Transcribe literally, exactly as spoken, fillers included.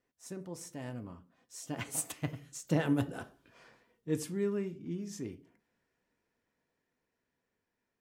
Simple stamina. St st stamina. It's really easy.